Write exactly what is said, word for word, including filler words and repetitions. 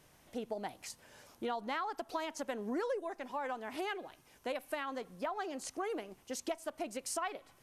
people makes. You know, now that the plants have been really working hard on their handling, they have found that yelling and screaming just gets the pigs excited.